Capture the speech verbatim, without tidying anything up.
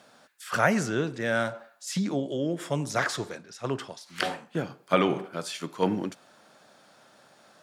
Freise, der C O O von Saxovent ist. Hallo Thorsten. Moin. Ja, hallo, herzlich willkommen und